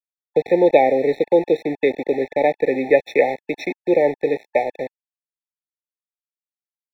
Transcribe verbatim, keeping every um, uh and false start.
Potremmo dare un resoconto sintetico del carattere dei ghiacci artici durante l'estate.